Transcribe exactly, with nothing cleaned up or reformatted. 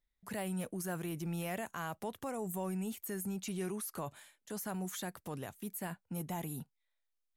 Ukrajine uzavrieť mier a podporou vojny chce zničiť Rusko, čo sa mu však podľa Fica nedarí.